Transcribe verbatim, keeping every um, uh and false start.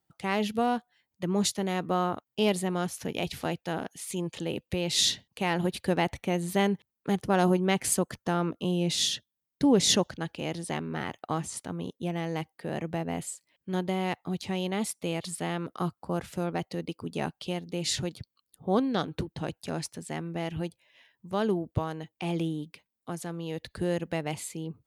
lakásba, de mostanában érzem azt, hogy egyfajta szintlépés kell, hogy következzen, mert valahogy megszoktam, és túl soknak érzem már azt, ami jelenleg körbevesz. Na de, hogyha én ezt érzem, akkor fölvetődik ugye a kérdés, hogy honnan tudhatja azt az ember, hogy valóban elég az, ami őt körbeveszi,